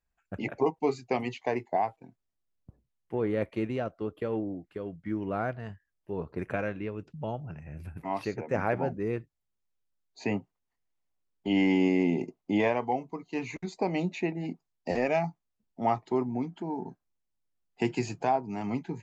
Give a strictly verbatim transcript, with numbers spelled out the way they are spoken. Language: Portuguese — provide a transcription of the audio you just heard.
E propositalmente caricata. Pô, e aquele ator que é o, que é o Bill lá, né? Pô, aquele cara ali é muito bom, mano. Chega Nossa, a é ter muito raiva bom. dele. Sim. E, e era bom porque justamente ele era um ator muito requisitado, né? Muito